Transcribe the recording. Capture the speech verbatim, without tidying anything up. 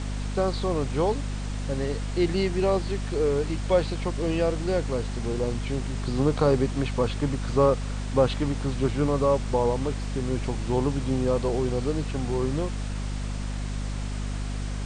gittikten sonra Joel hani Ellie'yi birazcık e, ilk başta çok önyargılı yaklaştı böyle hani çünkü kızını kaybetmiş, başka bir kıza başka bir kız çocuğuna daha bağlanmak istemiyor. Çok zorlu bir dünyada oynadığın için bu oyunu